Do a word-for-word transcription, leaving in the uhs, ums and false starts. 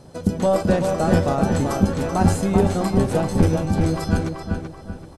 Modesta parte, mas se eu não desafio